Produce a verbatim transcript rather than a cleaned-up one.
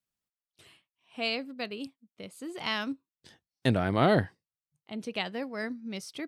Hey everybody, this is M. And I'm R. And together we're Mister